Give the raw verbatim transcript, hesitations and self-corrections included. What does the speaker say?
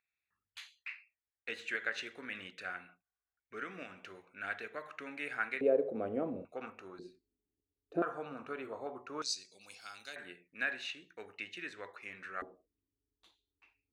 Ekicweka ky'ikumi n'itaano buri muntu naateekwa kutunga ihanga eri arikumanywamu nk'omutuuzi. Tihariho muntu orihwaho obutuuzi omu ihanga rye narishi obutiikirizibwa kuhinduraho.